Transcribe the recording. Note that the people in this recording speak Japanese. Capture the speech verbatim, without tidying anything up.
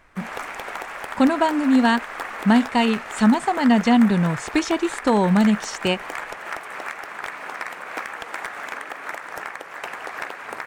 この番組は毎回さまざまなジャンルのスペシャリストをお招きして